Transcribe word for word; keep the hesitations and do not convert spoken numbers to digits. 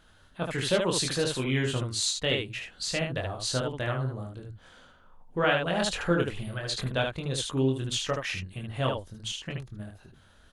After several successful years on the stage, Sandow settled down in London, where I last heard of him as conducting a school of instruction in health and strength method.